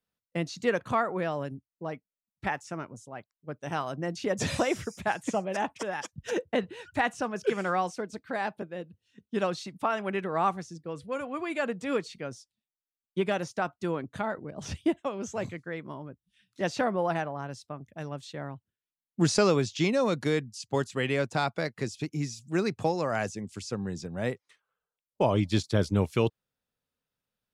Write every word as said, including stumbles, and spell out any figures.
and she did a cartwheel, and like Pat Summitt was like, what the hell? And then she had to play for Pat Summitt after that. And Pat Summitt's giving her all sorts of crap. And then, you know, she finally went into her office and goes, what, what do we got to do? And she goes, you got to stop doing cartwheels. You know, it was like a great moment. Yeah, Cheryl Miller had a lot of spunk. I love Cheryl. Russillo, was Gino a good sports radio topic? Because he's really polarizing for some reason, right? Well, he just has no filter.